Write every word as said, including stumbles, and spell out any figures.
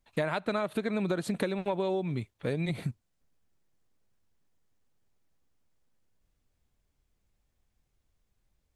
يعني حتى انا افتكر ان المدرسين كلموا ابويا وامي، فاهمني؟